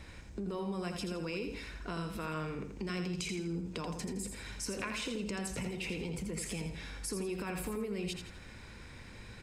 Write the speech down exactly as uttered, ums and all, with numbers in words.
low molecular weight of um, ninety-two daltons. So it actually does penetrate into the skin. So when you got a formulation